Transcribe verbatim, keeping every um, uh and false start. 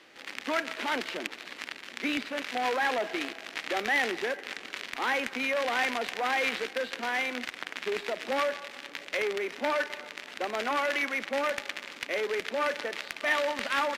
good conscience, decent morality demands it, I feel I must rise at this time to support a report, the minority report, a report that spells out